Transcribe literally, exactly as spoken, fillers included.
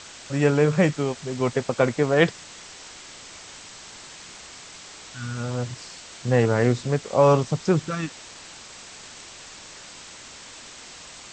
Real है भाई, तू अपने गोटे पकड़ के बैठ। अ, नहीं भाई, उसमें तो और सबसे उसका